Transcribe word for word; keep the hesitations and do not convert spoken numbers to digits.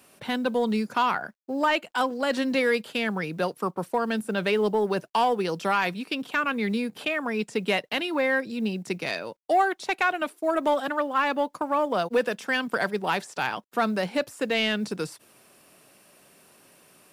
dependable new car. Like a legendary Camry built for performance and available with all-wheel drive, you can count on your new Camry to get anywhere you need to go. Or check out an affordable and reliable Corolla with a trim for every lifestyle, from the hip sedan to the